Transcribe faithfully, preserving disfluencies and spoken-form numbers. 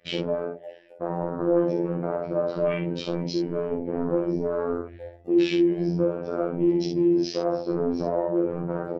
Sure, however, they do not have time to know where they are. Issues that need to be discussed and resolved in a